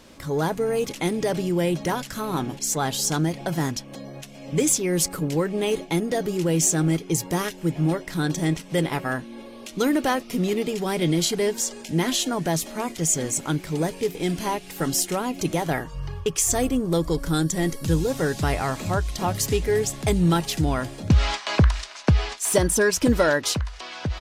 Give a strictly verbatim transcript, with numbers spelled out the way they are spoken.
collaborate N W A dot com slash summit event. This year's Coordinate N W A Summit is back with more content than ever. Learn about community-wide initiatives, national best practices on collective impact from Strive Together, exciting local content delivered by our Hark Talk speakers, and much more. Sensors converge.